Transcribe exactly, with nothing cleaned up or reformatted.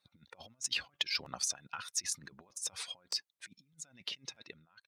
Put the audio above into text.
warum er sich heute schon auf seinen achtzigsten Geburtstag freut, wie ihn seine Kindheit im